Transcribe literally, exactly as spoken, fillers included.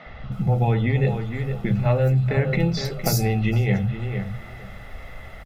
Mobile Unit with Alan Perkins as an engineer.